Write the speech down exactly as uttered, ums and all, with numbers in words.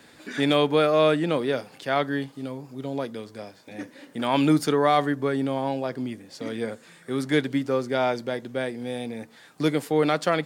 You know, but, uh, you know, yeah, Calgary, you know, we don't like those guys. And, you know, I'm new to the rivalry, but, you know, I don't like them either. So, yeah, it was good to beat those guys back-to-back, man, and looking forward, not trying to